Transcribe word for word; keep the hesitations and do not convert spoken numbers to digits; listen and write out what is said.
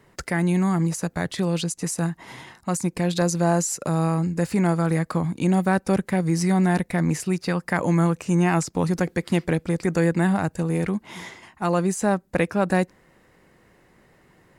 tkaninu a mne sa páčilo, že ste sa vlastne každá z vás uh, definovali ako inovátorka, vizionárka, mysliteľka, umelkyňa a spolu to tak pekne preplietli do jedného ateliéru. Ale vy sa prekladáte